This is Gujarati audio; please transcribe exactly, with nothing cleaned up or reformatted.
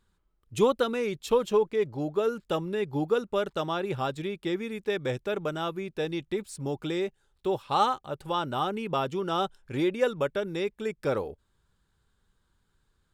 જો તમે ઇચ્છો છો કે ગૂગલ તમને ગૂગલ પર તમારી હાજરી કેવી રીતે બહેતર બનાવવી તેની ટીપ્સ મોકલે, તો 'હા' અથવા 'ના' ની બાજુના રેડિયલ બટનને ક્લિક કરો.